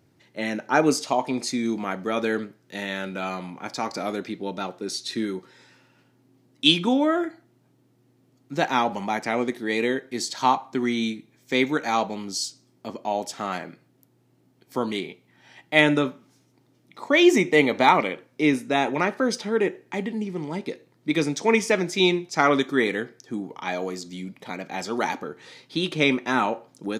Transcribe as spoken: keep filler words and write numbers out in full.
And I was talking to my brother, and um, I've talked to other people about this too. Igor, the album by Tyler, the Creator, is top three favorite albums of all time for me. And the crazy thing about it is that when I first heard it, I didn't even like it. Because in twenty seventeen, Tyler, the Creator, who I always viewed kind of as a rapper, he came out with